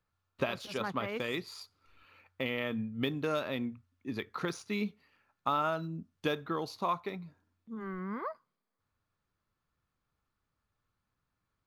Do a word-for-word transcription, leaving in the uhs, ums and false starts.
That's, That's just my, my face. face. And Minda and is it Christy on Dead Girls Talking? Hmm.